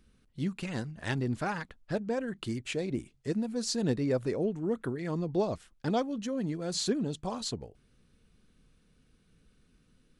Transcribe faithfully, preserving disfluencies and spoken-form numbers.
You can, and in fact, had better keep shady, in the vicinity of the old rookery on the bluff, and I will join you as soon as possible.